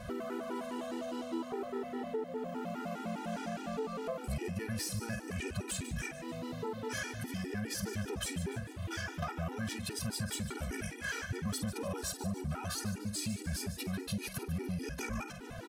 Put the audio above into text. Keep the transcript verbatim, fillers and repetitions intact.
Věděli jsme, že to přijde. Věděli jsme, že to přijde. A náležitě jsme se připravili. Nebo jsme to alespoň následující desetiletích tvrdili jeden.